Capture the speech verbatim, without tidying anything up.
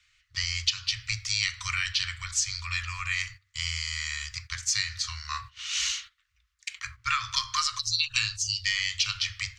di ChatGPT e correggere quel singolo errore e di per sé, insomma. Però co- cosa, cosa ne pensi di ChatGPT?